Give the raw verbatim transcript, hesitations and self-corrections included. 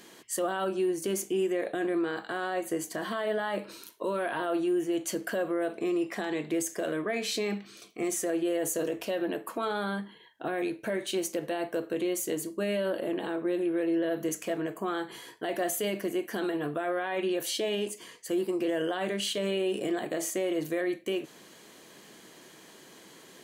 So I'll use this either under my eyes as to highlight, or I'll use it to cover up any kind of discoloration. And so, yeah, so the Kevyn Aucoin, I already purchased the backup of this as well. And I really, really love this Kevyn Aucoin. Like I said, because it comes in a variety of shades. So you can get a lighter shade. And like I said, it's very thick.